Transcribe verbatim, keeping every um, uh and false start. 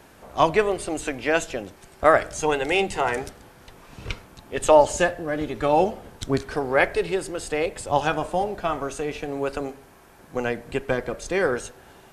I'll give them some suggestions. All right, so in the meantime, it's all set and ready to go. We've corrected his mistakes. I'll have a phone conversation with him when I get back upstairs.